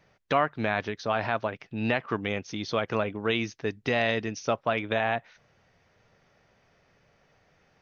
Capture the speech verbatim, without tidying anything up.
dark magic, so I have like necromancy, so I can like raise the dead and stuff like that.